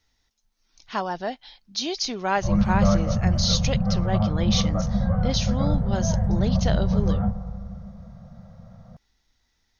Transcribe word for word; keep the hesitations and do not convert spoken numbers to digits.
However, due to rising prices and stricter regulations, this rule was later overlooked.